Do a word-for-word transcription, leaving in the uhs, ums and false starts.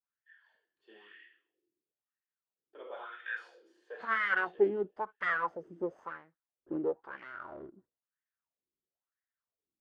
Cara, eu tenho total essa sensação. Entendeu, canal?